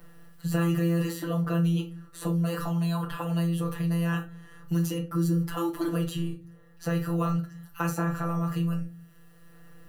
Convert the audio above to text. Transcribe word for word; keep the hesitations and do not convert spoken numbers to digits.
जायगायारि श्रीलंकानि संनाय खावनायाव थावनाय जथायनाया मोनसे गोजोनथाव फोरमायथि जायखौ आं आसा खालामाखैमोन।